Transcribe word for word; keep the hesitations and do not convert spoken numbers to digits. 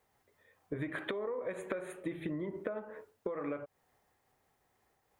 Viktoro estas difinita por la